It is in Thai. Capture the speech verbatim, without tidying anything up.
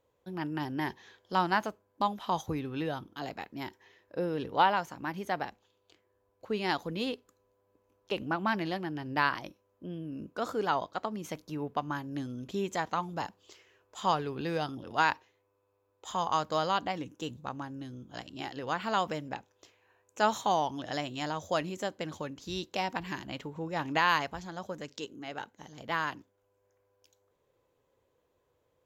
เรื่องนั้นๆน่ะเราน่าจะต้องพอคุยรู้เรื่องอะไรแบบเนี้ยเออหรือว่าเราสามารถที่จะแบบคุยงานกับคนที่เก่งมากๆในเรื่องนั้นๆได้อืมก็คือเราก็ต้องมีสกิลประมาณหนึ่งที่จะต้องแบบพอรู้เรื่องหรือว่าพอเอาตัวรอดได้หรือเก่งประมาณหนึ่งอะไรเงี้ยหรือว่าถ้าเราเป็นแบบเจ้าของหรืออะไรเงี้ยเราควรที่จะเป็นคนที่แก้ปัญหาในทุกๆอย่างได้เพราะฉะนั้นเราควรจะเก่งในแบบหลายๆด้าน